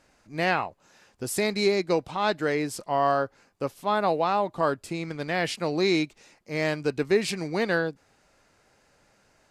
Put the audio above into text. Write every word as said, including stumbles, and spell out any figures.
Now, the San Diego Padres are the final wild card team in the National League, and the division winner